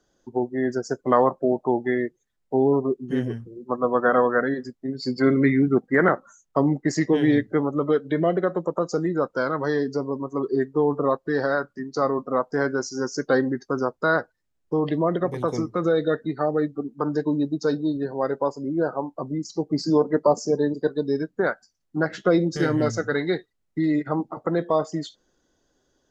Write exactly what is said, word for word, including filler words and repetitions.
हो गए, जैसे फ्लावर पॉट हो गए, और भी हम्म मतलब वगैरह वगैरह, ये जितनी भी चीजें उनमें यूज होती है ना, हम किसी को हम्म भी हम्म एक मतलब डिमांड का तो पता चल ही जाता है ना भाई, जब मतलब एक दो ऑर्डर आते हैं, तीन चार ऑर्डर आते हैं, जैसे जैसे टाइम बीतता जाता है, तो डिमांड का पता बिल्कुल। चलता जाएगा कि हाँ भाई बं- बंदे को ये भी चाहिए, ये हमारे पास नहीं है, हम अभी इसको किसी और के पास से अरेंज करके दे देते हैं। नेक्स्ट टाइम से हम्म हम ऐसा हम्म करेंगे कि हम अपने पास ही